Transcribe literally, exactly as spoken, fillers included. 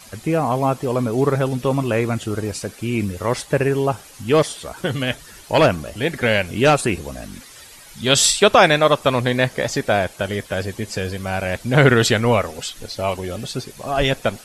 Heti ja alati olemme urheilun tuoman leivän syrjässä kiinni rosterilla, jossa me olemme Lindgren ja Sihvonen. Jos jotain en odottanut, niin ehkä sitä, että liittäisit itseesi määreen nöyryys ja nuoruus, jossa alkujuonnossa ai että